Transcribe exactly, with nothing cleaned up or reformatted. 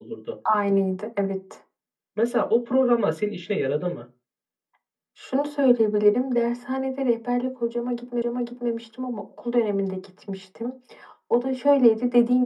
olurdu. Aynıydı, evet. Mesela o programlar senin işine yaradı mı? Şunu söyleyebilirim, dershanede rehberlik hocama gitme hocama gitmemiştim ama okul döneminde gitmiştim. O da şöyleydi, dediğin